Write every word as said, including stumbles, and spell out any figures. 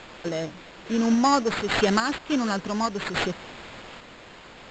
in un modo se si è maschi, in un altro modo se si è